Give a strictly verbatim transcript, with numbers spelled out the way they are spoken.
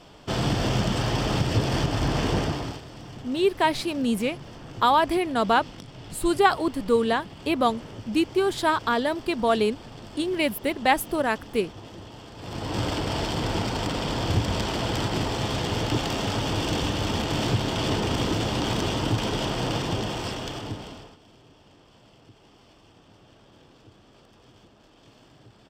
মীর কাসিম নিজে, আওয়াধের নবাব সুজা উদ দৌলা এবং দ্বিতীয় শাহ আলমকে বলেন ইংরেজদের ব্যস্ত রাখতে।